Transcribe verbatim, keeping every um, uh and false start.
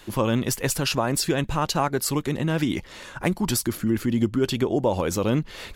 Oberin ist Esther Schweins für ein paar Tage zurück in N R W. Ein gutes Gefühl für die gebürtige Oberhäuserin.